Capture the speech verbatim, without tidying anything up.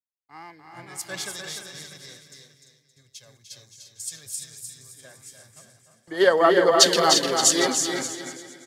Um, and especially the future, which is still a series. Yeah, we're going to chicken and